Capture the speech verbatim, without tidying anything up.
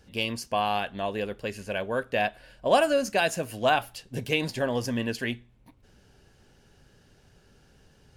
GameSpot and all the other places that I worked at, a lot of those guys have left the games journalism industry